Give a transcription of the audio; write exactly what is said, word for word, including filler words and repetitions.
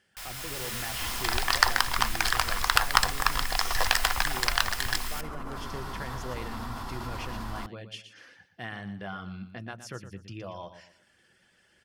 a little mesh suit that lets you use like eye movements to uh, use body language to translate and do motion language, and um, and that's sort of the deal.